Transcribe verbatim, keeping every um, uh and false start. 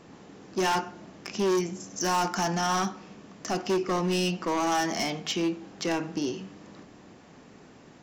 yakizakana, takikomi gohan, and chigebi.